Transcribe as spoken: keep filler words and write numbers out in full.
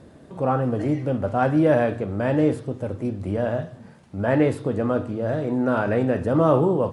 कुरान मजीद में बता दिया है कि मैंने इसको तरतीब दिया है, मैंने इसको जमा किया है। इन्ना अलैना जमा हु व